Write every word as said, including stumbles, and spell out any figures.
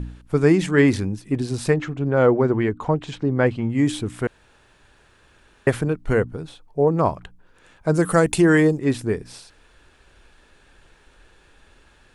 For these reasons, it is essential to know whether we are consciously making use of definite purpose or not, and the criterion is this.